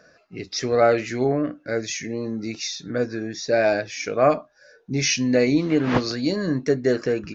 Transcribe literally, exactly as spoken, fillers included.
Yetturaǧu ad cnun deg-s ma drus εecra n yicennayen ilmeẓyen n taddart-agi.